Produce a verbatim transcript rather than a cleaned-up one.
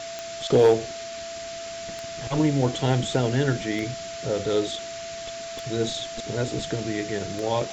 So how many more times sound energy uh, does this, and that's it's going to be again watts